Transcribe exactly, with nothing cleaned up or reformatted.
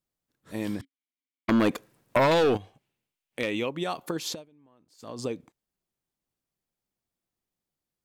And I'm like, oh, yeah, you'll be out for seven months. I was like,